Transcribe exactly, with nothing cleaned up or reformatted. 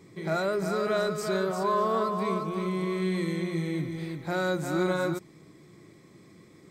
حضرت هادی حضرت